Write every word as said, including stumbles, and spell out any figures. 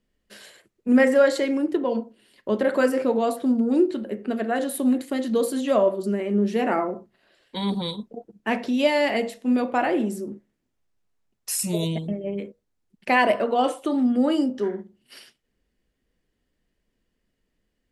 Mas eu achei muito bom. Outra coisa que eu gosto muito, na verdade, eu sou muito fã de doces de ovos, né? No geral. Uhum. Aqui é, é tipo o meu paraíso. Sim. Cara, eu gosto muito.